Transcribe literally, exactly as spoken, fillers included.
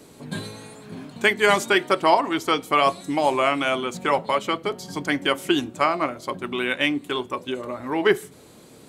Tänkte göra en steak tartare istället för att mala den eller skrapa köttet. Så tänkte jag fintärna det så att det blir enkelt att göra en råbiff.